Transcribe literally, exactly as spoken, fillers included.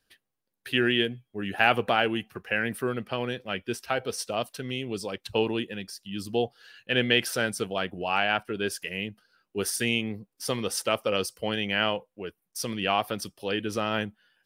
period where you have a bye week preparing for an opponent. Like this type of stuff to me was like totally inexcusable. And it makes sense of like why after this game was seeing some of the stuff that I was pointing out with some of the offensive play design